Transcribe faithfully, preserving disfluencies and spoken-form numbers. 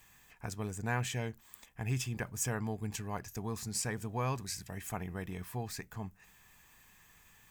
as well as The Now Show, and he teamed up with Sarah Morgan to write The Wilsons Save the World, which is a very funny Radio four sitcom.